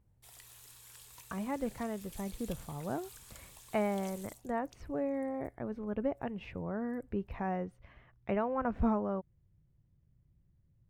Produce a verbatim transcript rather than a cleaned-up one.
I had to kind of decide who to follow. And that's where I was a little bit unsure, because I don't want to follow